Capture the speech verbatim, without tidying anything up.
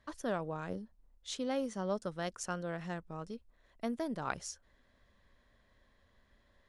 After a while, she lays a lot of eggs under her body and then dies.